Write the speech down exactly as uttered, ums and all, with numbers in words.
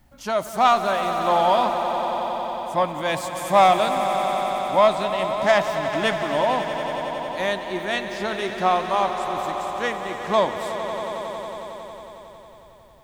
Your father-in-law von Westphalen was an impassioned liberal, and eventually Karl Marx was extremely close